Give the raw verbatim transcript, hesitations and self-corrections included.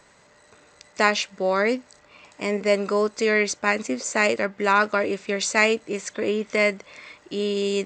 dashboard, and then go to your responsive site or blog, or if your site is created in